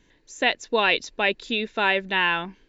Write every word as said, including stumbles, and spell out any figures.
Set white by Q five now.